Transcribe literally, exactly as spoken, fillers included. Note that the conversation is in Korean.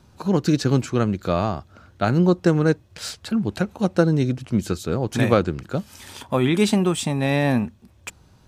그걸 어떻게 재건축을 합니까? 라는 것 때문에 잘 못할 것 같다는 얘기도 좀 있었어요. 어떻게 네. 봐야 됩니까? 어, 일기 신도시는